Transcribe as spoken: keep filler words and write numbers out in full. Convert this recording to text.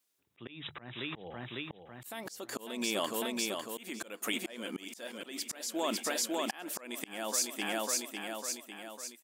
Please press four. Thanks for calling Eon. Calling Eon. If you've got a prepayment meter, please press one. Press one. And for anything else, anything else, anything else, anything else.